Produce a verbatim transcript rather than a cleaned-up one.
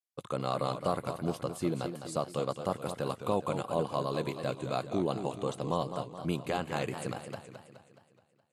jotka naaraan tarkat mustat silmät saattoivat tarkastella kaukana alhaalla levittäytyvää kullanhohtoista maalta minkään häiritsemättä.